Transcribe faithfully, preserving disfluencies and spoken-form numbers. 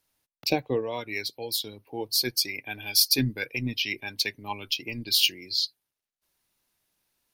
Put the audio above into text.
Takoradi is also a port city and has timber, energy and technology industries.